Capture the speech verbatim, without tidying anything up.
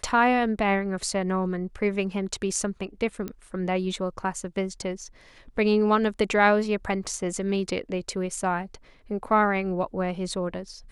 attire and bearing of Sir Norman proving him to be something different from their usual class of visitors, bringing one of the drowsy apprentices immediately to his side, inquiring what were his orders.